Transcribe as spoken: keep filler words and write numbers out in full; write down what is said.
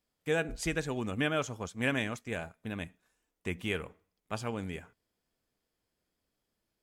Quedan siete segundos. Mírame a los ojos. Mírame, hostia. Mírame. Te quiero. Pasa buen día.